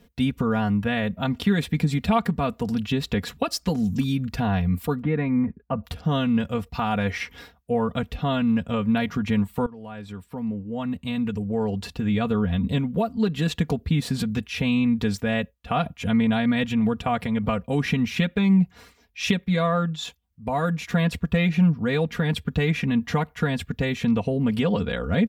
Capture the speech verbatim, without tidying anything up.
deeper on that. I'm curious because you talk about the logistics. What's the lead time for getting a ton of potash or a ton of nitrogen fertilizer from one end of the world to the other end? And what logistical pieces of the chain does that touch? I mean, I imagine we're talking about ocean shipping, shipyards, barge transportation, rail transportation, and truck transportation, the whole Magilla there, right?